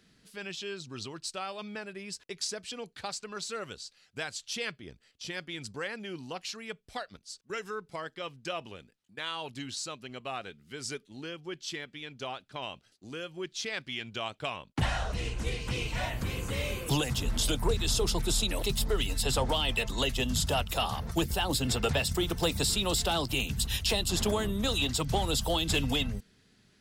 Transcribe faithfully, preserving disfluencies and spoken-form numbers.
finishes, resort-style amenities, exceptional customer service. That's Champion. Champion's brand new luxury apartments. River Park of Dublin. Now do something about it. Visit live with champion dot com. live with champion dot com. Legends, the greatest social casino experience, has arrived at legends dot com. With thousands of the best free-to-play casino-style games, chances to earn millions of bonus coins and win